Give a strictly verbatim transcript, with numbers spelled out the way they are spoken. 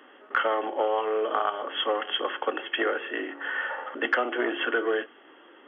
calm all uh, sorts of conspiracy. The country is celebrating